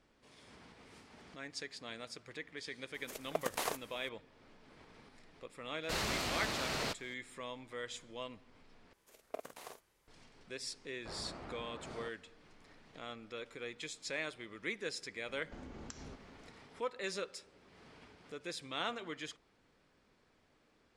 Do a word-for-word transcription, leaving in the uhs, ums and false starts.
nine six nine, that's a particularly significant number in the Bible. But for now, let's read Mark chapter two from verse one. This is God's word. And uh, could I just say, as we would read this together, what is it that this man that we're just